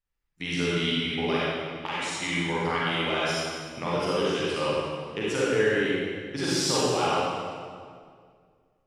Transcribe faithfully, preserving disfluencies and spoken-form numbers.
vis-a-vis people like Ice Cube or Kanye West and all this other shit. So it's a very, it's just so wild.